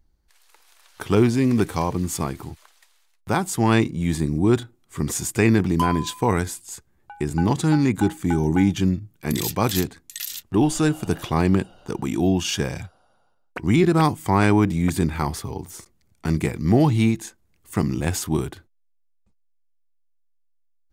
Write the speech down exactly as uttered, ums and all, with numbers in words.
Closing the carbon cycle. That's why using wood from sustainably managed forests is not only good for your region and your budget, but also for the climate that we all share. Read about firewood used in households and get more heat from less wood.